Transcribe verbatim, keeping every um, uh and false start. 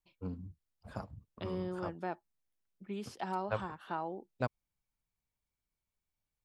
อืมครับเอออืมครับเหมือนแบบ reach out แล้วหาเขาแล้ว